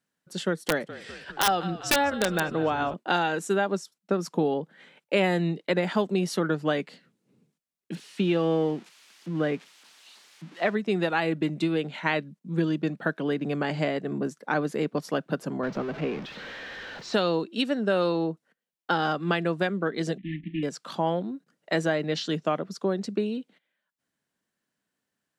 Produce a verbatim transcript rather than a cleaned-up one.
It's a short story. Um, so I haven't done that in a while. Uh, so that was that was cool, and and it helped me sort of like feel like everything that I had been doing had really been percolating in my head, and was I was able to like put some words on the page. So even though uh, my November isn't going to be as calm as I initially thought it was going to be,